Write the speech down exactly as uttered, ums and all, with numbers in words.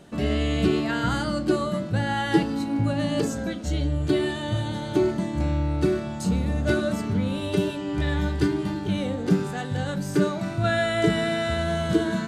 Hey, I'll go back to West Virginia, to those green mountain hills I love so well.